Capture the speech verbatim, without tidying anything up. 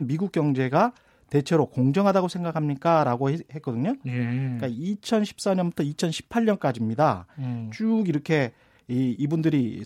미국 경제가 대체로 공정하다고 생각합니까? 라고 했거든요. 예. 그러니까 이천십사 년부터 이천십팔 년까지입니다. 음. 쭉 이렇게 이, 이분들이